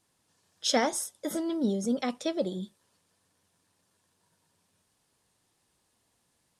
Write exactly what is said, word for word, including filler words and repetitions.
Chess is an amusing activity.